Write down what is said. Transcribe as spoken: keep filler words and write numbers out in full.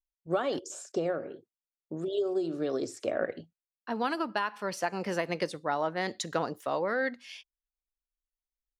Right. Scary. Really, really scary. I want to go back for a second because I think it's relevant to going forward.